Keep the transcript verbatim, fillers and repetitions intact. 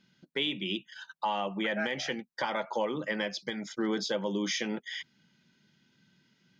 baby. Uh, we had mentioned Caracol, and that's been through its evolution.